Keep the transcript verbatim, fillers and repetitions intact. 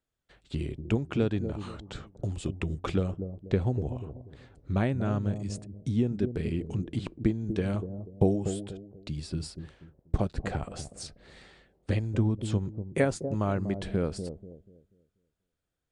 Je dunkler die Nacht, umso dunkler der Humor. Mein Name ist Ian DeBay und ich bin der Host dieses Podcasts. Wenn du zum ersten Mal mithörst,